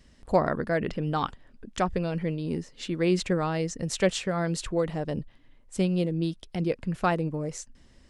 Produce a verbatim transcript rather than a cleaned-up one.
Cora regarded him not, but dropping on her knees, she raised her eyes and stretched her arms toward heaven, saying in a meek and yet confiding voice,